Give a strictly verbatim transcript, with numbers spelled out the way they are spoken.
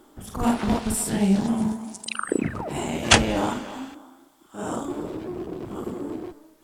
Ska jag bara säga något? Hej.